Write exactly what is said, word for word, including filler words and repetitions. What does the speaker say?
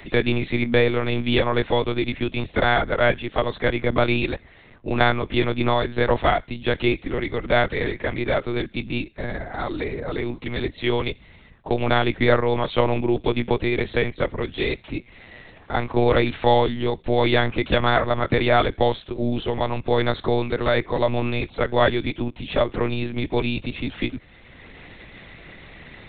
I cittadini si ribellano e inviano le foto dei rifiuti in strada, Raggi fa lo scaricabarile, un anno pieno di no e zero fatti. Giachetti, lo ricordate, era il candidato del P D eh, alle, alle ultime elezioni comunali qui a Roma, sono un gruppo di potere senza progetti. Ancora Il Foglio, puoi anche chiamarla materiale post-uso ma non puoi nasconderla, ecco la monnezza, guaio di tutti i cialtronismi politici. Il film